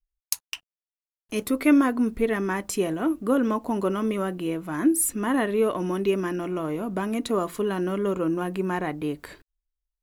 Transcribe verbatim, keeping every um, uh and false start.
E tuke mag mpira mar tielo, gol mokwongo nomiwa gi Evans, mar ariyo Omondi ema noloyo bang'e to Wafula noloronwa gi mar adek.